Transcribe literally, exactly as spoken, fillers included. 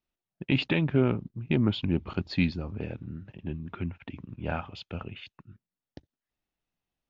Ich denke, hier müssen wir präziser werden in den künftigen Jahresberichten.